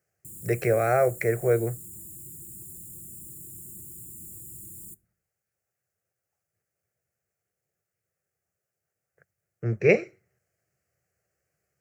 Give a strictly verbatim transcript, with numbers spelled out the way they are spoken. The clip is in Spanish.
¿De qué va o qué el juego? ¿Un qué?